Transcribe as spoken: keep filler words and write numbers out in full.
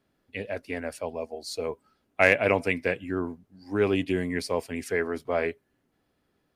at the N F L level. So I, I don't think that you're really doing yourself any favors by